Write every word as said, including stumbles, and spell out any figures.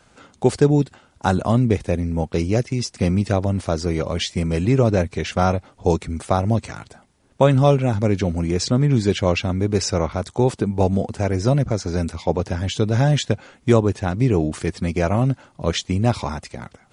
گفته بود الان بهترین موقعیتی است که میتوان فضای آشتی ملی را در کشور حکم فرما کرد. با این حال رهبر جمهوری اسلامی روز چهارشنبه به صراحت گفت با معترضان پس از انتخابات هشتاد و هشت یا به تعبیر او فتنه‌گران آشتی نخواهد کرد.